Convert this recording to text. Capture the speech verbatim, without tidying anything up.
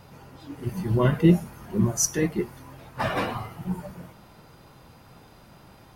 If you want it, you must take it.